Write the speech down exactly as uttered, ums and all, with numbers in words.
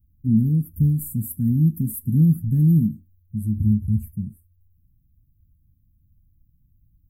«Легкое состоит из трех долей», — зубрил Клочков.